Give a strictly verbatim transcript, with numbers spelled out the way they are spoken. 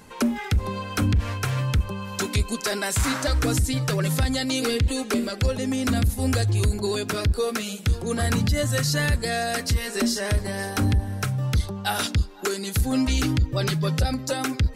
Tukikutana sita kwa sita wanifanya niwe dube, magoli mimi nafunga kiungo we Pacome, unanichezeshaga chezeshaga. Ah, we ni fundi wanipo tam tam